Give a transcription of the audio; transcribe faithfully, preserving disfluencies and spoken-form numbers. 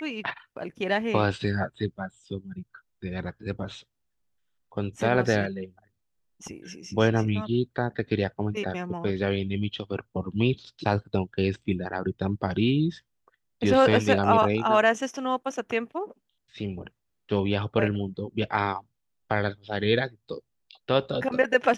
Uy, cualquiera O que sea, se pasó, marico. De verdad, se pasó. Con se todas las no, de la sí, ley, marico. sí, sí, sí, sí, Bueno, sí, no, amiguita, te quería comentar dime, que amor. pues ya viene mi chofer por mí. Sabes que tengo que desfilar ahorita en París. Dios Eso, te eso, bendiga, mi a- reina. ahora ese es tu nuevo pasatiempo. Sí, bueno. Yo viajo por el Bueno, mundo, via- a- para las pasarelas y todo. Todo, todo, todo. cambias de